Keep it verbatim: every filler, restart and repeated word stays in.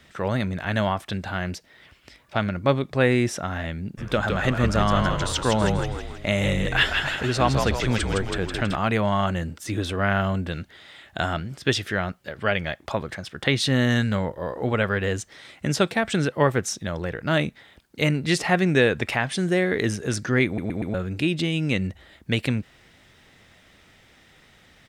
scrolling. I mean, I know oftentimes if I'm in a public place, I don't have my headphones on, I'm just scrolling, and it was almost like too much work to turn the audio on and see who's around, and um, especially if you're on riding like public transportation or, or, or whatever it is. And so captions, or if it's, you know, later at night, and just having the, the captions there is, is great of engaging and make them